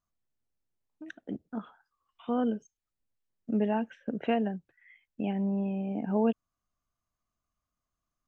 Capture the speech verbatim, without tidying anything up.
آه، خالص. بالعكس فعلا. يعني هو